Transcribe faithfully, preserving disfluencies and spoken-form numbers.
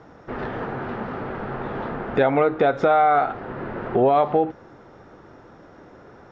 त्यामुळे त्याचा उहापोह